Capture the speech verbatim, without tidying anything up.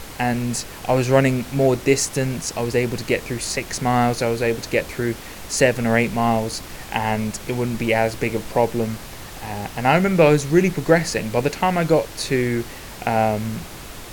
and I was running more distance. I was able to get through six miles, I was able to get through seven or eight miles, and it wouldn't be as big of a problem. Uh, and I remember I was really progressing. By the time I got to um,